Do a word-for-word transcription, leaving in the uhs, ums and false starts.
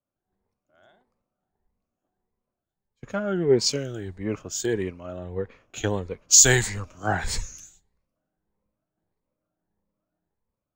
Chicago is certainly a beautiful city in my line of work. Killing it. Save your breath.